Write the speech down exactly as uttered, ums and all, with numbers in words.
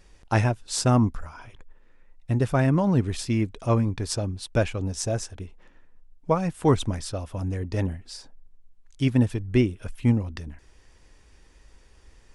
I have some pride, and if I am only received owing to some special necessity, why force myself on their dinners, even if it be a funeral dinner?